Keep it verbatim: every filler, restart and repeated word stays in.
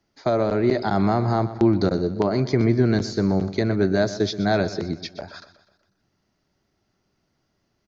فراری عمم هم پول داده با اینکه میدونسته ممکنه به دستش نرسه هیچ وقت.